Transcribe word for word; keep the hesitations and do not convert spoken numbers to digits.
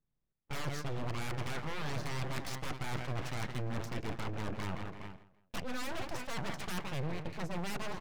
absolutely, but I realized that I'd like to step back from the tracking once they get that word down. You know, I like to start with tracking, right, because a lot of